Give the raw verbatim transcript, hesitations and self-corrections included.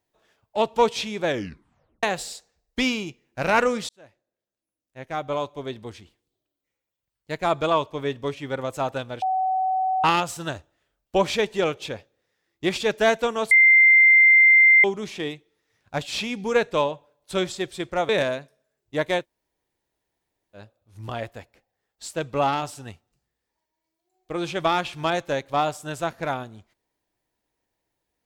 Odpočívej, jes, pij, raduj se. Jaká byla odpověď Boží? Jaká byla odpověď Boží ve dvacátém verši? Ázne, pošetilče, ještě této noci duši, a čí bude to, co jsi připravuje, jaké v majetek. Jste blázni, protože váš majetek vás nezachrání.